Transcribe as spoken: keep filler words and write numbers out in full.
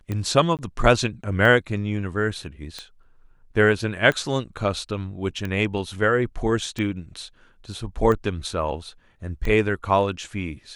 In some of the present American universities, there is an excellent custom which enables very poor students to support themselves and pay their college fees.